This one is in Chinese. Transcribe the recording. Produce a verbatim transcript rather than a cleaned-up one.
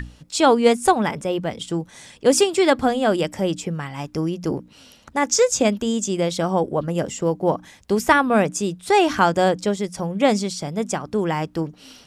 旧约纵览这一本书，有兴趣的朋友也可以去买来读一读。那之前第一集的时候我们有说过，读撒母耳记最好的就是从认识神的角度来读，